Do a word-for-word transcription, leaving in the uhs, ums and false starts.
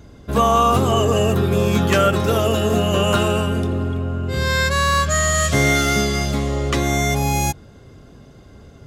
بار میگردم